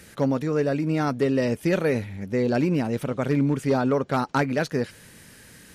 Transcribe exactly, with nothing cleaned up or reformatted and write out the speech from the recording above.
Con motivo de la línea del cierre de la línea de ferrocarril Murcia-Lorca-Águilas, que